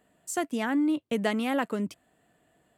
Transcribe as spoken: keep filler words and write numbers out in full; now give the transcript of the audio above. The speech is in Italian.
Passati anni e Daniela continua